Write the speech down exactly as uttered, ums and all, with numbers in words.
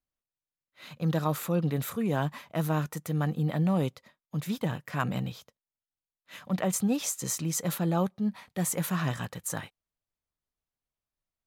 Im darauffolgenden Frühjahr erwartete man ihn erneut, und wieder kam er nicht. Und als nächstes ließ er verlauten, dass er verheiratet sei.